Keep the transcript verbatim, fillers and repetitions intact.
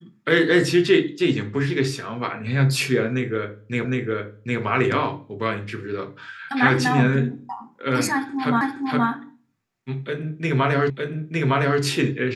而且而且，其实这这已经不是一个想法。你看，像去年那个那个那个那个马里奥，我不知道你知不知道，还有今干嘛什么？我不知年，道。他呃，上新了他吗？上新了他吗？嗯嗯，那个马里奥，嗯，那个马里奥是去呃